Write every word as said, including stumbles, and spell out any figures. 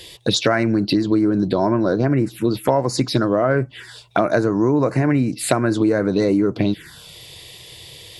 Australian winters where you're in the Diamond League? How many, was it five or six in a row uh, as a rule? Like how many summers were you over there, European?